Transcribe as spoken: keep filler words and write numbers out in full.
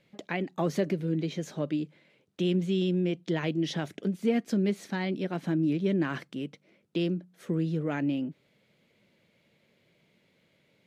Ein außergewöhnliches Hobby, dem sie mit Leidenschaft und sehr zum Missfallen ihrer Familie nachgeht, dem Freerunning.